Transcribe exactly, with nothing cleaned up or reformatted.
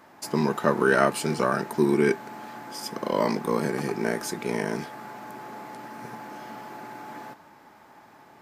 Some recovery options are included. So I'm going to go ahead and hit next again.